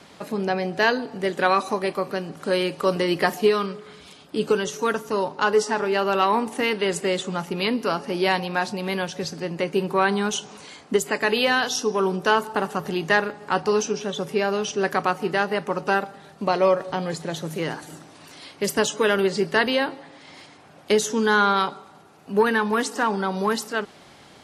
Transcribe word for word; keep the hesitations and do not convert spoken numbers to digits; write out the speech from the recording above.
Fundamental del trabajo que con, que con dedicación y con esfuerzo ha desarrollado la ONCE desde su nacimiento, hace ya ni más ni menos que setenta y cinco años, destacaría su voluntad para facilitar a todos sus asociados la capacidad de aportar valor a nuestra sociedad. Esta escuela universitaria es una buena muestra, una muestra